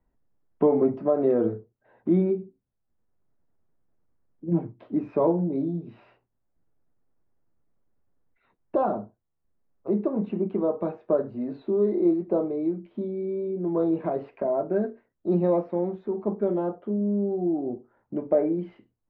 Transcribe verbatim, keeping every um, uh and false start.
Pô, muito maneiro. E, e só um mês. Tá. Então o time que vai participar disso, ele tá meio que numa enrascada em relação ao seu campeonato no país